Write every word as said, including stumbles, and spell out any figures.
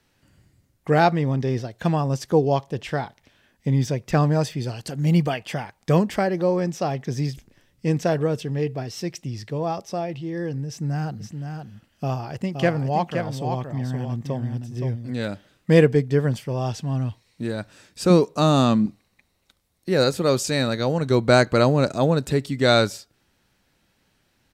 grabbed me one day. He's like, come on, let's go walk the track. And he's like telling me else, he's like, it's a mini bike track. Don't try to go inside because these inside ruts are made by sixties. Go outside here and this and that and this and that. Uh, I think Kevin uh, Walker think Kevin also Walker walked me around and told me what to do. Yeah. Made a big difference for Last Mono. Yeah. So, um, yeah, that's what I was saying. Like, I want to go back, but I want to, I want to take you guys